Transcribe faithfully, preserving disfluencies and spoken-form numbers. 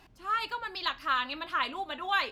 ใช่ก็มันมีหลักฐานไงมันถ่ายรูปมาด้วย